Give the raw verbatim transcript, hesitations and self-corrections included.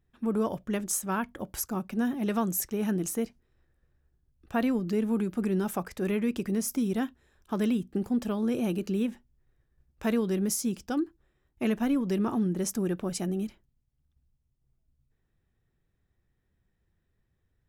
hvor du har opplevd svært oppskakende eller vanskelige hendelser. Perioder hvor du på grunn av faktorer du ikke kunne styre, hadde liten kontroll i eget liv. Perioder med sykdom, eller perioder med andre store påkjenninger.